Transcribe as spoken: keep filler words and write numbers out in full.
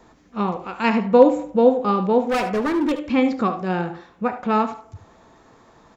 Oh, I I have both both uh both white the one red pants got the white cloth